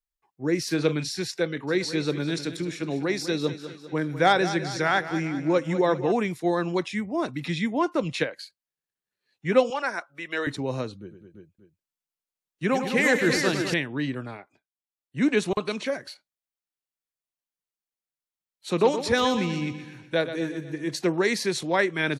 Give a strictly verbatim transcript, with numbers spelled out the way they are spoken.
racism and systemic racism and institutional racism, when that is exactly what you are voting for and what you want, because you want them checks. You don't want to be married to a husband. You don't care if your son can't read or not. You just want them checks. So don't tell me that it's the racist white man